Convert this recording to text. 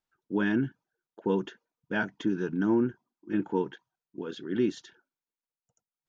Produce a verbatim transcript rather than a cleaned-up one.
when, quote, Back to the Known, end quote, was released.